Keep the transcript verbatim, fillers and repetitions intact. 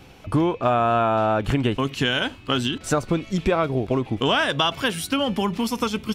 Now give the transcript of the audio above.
Go à Grimgate. Ok, vas-y. C'est un spawn hyper aggro pour le coup. Ouais, bah après, justement, pour le pourcentage de